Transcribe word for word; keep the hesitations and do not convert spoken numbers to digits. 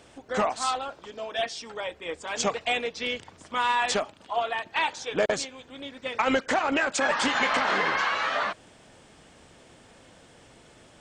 Girl, holler, you know that's you right there. So I need Chuck. the energy, smile, Chuck. all that action. We need, we need to get... I'm calm now, trying to keep me calm.